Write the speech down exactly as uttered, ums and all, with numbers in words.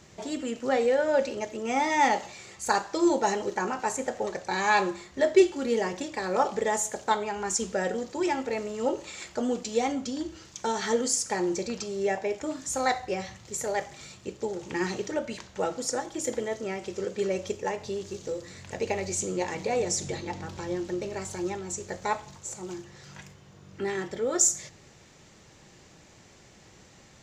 Ibu-ibu ayo diingat-ingat. Satu, bahan utama pasti tepung ketan. Lebih gurih lagi kalau beras ketan yang masih baru tuh, yang premium, kemudian dihaluskan. Jadi di apa itu seleb ya, diseleb itu. Nah, itu lebih bagus lagi sebenarnya gitu, lebih legit lagi gitu. Tapi karena di sini nggak ada ya sudah, nggak apa-apa. Yang penting rasanya masih tetap sama. Nah, terus